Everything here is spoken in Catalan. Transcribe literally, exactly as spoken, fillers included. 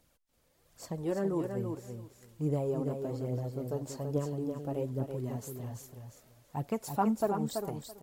Senyora Lourdes, li deia una pagesa tot ensenyant-li un parell de pollastres, aquests fan per vostè.